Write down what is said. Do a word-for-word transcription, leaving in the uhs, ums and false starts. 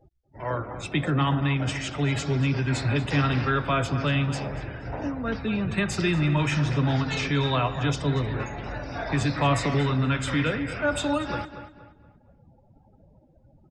Our speaker nominee, Mister Scalise, will need to do some head counting, verify some things, and let the intensity and the emotions of the moment chill out just a little bit. Is it possible in the next few days? Absolutely.